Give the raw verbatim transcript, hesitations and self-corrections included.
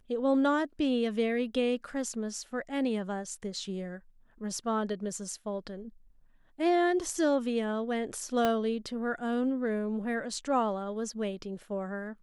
"It will not be a very gay Christmas for any of us this year," responded Missus Fulton. And Sylvia went slowly to her own room where Estralla was waiting for her.